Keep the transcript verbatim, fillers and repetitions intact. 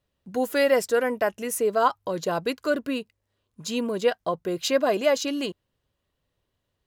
Buffet रेस्टॉरंटांतली सेवा अजापीत करपी, जी म्हजे अपेक्षेभायली आशिल्ली.